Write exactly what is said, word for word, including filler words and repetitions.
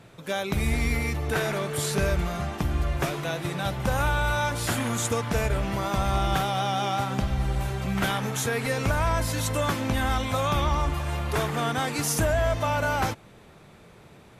Το καλύτερο ψέμα, βάλ' τα δυνατά σου στο τέρμα. Να μου ξεγελάσεις το μυαλό, το χανάγι σε παρά.